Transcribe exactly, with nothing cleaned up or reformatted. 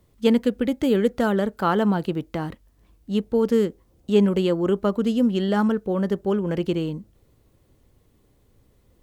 எனக்குப் பிடித்த எழுத்தாளர் காலமாகிவிட்டார், இப்போது என்னுடைய ஒரு பகுதியும் இல்லாமல் போனது போல் உணர்கிறேன்.